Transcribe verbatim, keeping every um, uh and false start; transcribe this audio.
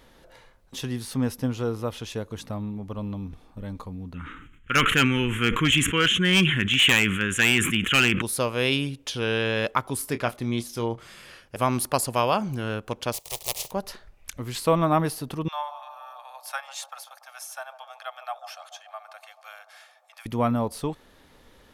Czyli w sumie z tym, że zawsze się jakoś tam obronną ręką uda. Rok temu w Kuźni Społecznej, dzisiaj w zajezdni trolejbusowej. Czy akustyka w tym miejscu wam spasowała podczas prób na przykład? Wiesz co, no nam jest trudno ocenić z perspektywy sceny, bo my gramy na uszach, czyli mamy taki jakby indywidualny odsłuch.